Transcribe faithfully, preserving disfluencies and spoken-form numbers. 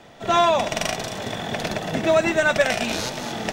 Itu wadi dan apa lagi?